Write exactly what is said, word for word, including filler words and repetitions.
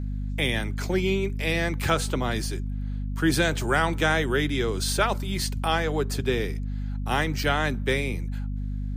and clean and customize it. Present Round Guy Radio's Southeast Iowa Today. I'm John Bain.